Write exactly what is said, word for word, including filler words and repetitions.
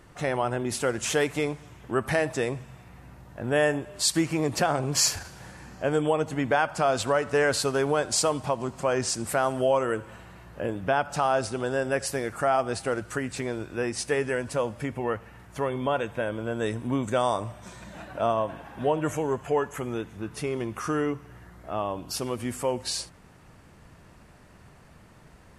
came on him. He started shaking, repenting, and then speaking in tongues, and then wanted to be baptized right there. So they went in some public place and found water and, and baptized him. And then next thing, a crowd, they started preaching, and they stayed there until people were throwing mud at them, and then they moved on. Um, wonderful report from the, the team and crew. Um, some of you folks